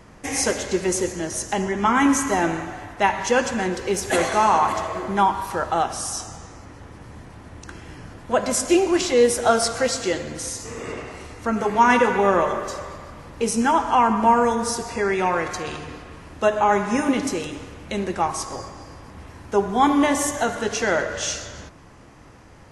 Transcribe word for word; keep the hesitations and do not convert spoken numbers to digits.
such divisiveness and reminds them that judgment is for God, not for us. What distinguishes us Christians from the wider world is not our moral superiority, but our unity in the gospel, the oneness of the church,